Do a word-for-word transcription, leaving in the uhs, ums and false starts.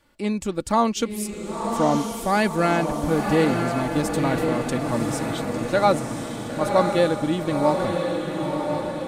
into the townships from five rand per day. He's my guest tonight for our tech conversations. Good evening, welcome.